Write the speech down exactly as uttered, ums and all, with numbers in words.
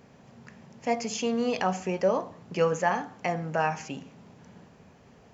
Fettuccine Alfredo Gyoza and Barfi